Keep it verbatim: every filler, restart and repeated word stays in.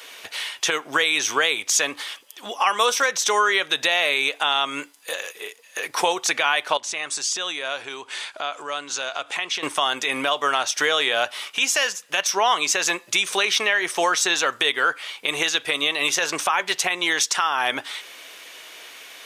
to raise rates. And our most read story of the day um, uh, quotes a guy called Sam Cecilia, who uh, runs a, a pension fund in Melbourne, Australia. He says that's wrong. He says in deflationary forces are bigger, in his opinion, and he says in five to ten years' time,